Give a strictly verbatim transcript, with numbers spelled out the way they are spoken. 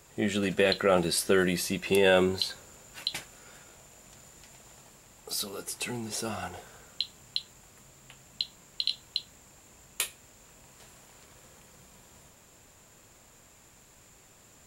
Usually background is thirty C P Ms. So let's turn this on.